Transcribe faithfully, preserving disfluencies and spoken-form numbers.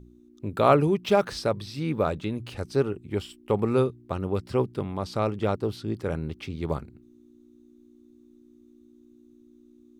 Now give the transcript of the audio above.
گالہو چھِ اکھ سبزی واجیٚنۍ کھیژر یۄس توٚمُلہٕ، پنہٕ ؤتھرو تہٕ مسالہٕ جاتو سۭتۍ رننہٕ چھِ یِوان۔